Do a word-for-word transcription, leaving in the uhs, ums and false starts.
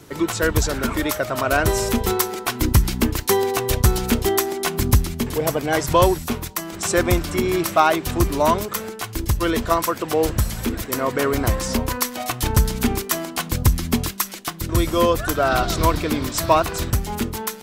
A good service on the Fury catamarans. We have a nice boat, seventy-five foot long, really comfortable, you know, very nice. We go to the snorkeling spot.